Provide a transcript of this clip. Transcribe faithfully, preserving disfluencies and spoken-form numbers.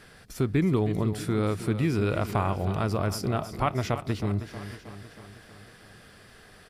für Bindung und für, für diese Erfahrung, also als in einer partnerschaftlichen